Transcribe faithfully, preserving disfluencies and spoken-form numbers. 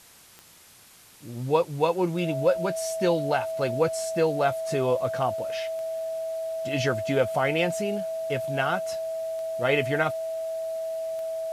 What what would we what what's still left? Like what's still left to accomplish? Is your do you have financing? If not, right? If you're not